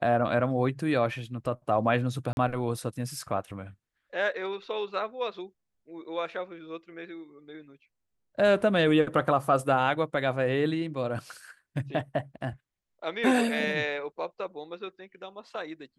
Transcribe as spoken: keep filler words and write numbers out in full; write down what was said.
Eram, eram oito Yoshis no total, mas no Super Mario World só tinha esses quatro mesmo. É, eu só usava o azul. O- Eu achava os outros meio, meio inútil. É, eu também, eu ia pra aquela fase da água, pegava ele e ia embora. Sim. Amigo, é, o papo tá bom, mas eu tenho que dar uma saída aqui.